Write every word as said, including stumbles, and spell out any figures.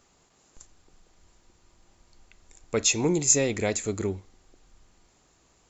почему нельзя играть в игру